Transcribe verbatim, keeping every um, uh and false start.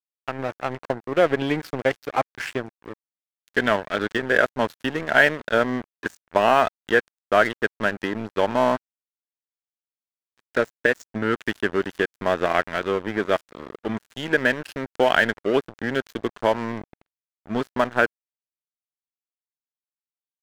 an was ankommt, oder? Wenn links und rechts so abgeschirmt wird. Genau, also gehen wir erstmal aufs Feeling ein. Ähm, es war jetzt, sage ich jetzt mal, in dem Sommer das Bestmögliche, würde ich jetzt mal sagen. Also wie gesagt, um viele Menschen vor eine große Bühne zu bekommen, muss man halt